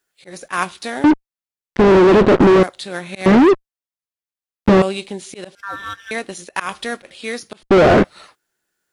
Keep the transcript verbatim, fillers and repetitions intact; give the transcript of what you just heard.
Here's after. A little bit more up to her hair. So you can see the here. This is after, but here's before.